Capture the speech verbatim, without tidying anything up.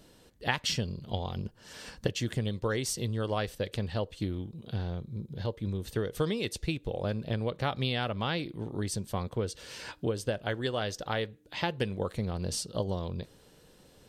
action on that you can embrace in your life that can help you um, help you move through it. For me, it's people, and and what got me out of my recent funk was was that I realized I had been working on this alone.